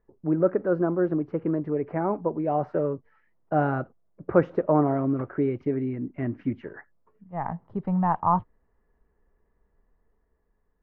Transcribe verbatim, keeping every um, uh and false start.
we look at those numbers and we take them into account, but we also uh, push to own our own little creativity and, and future. Yeah, keeping that off.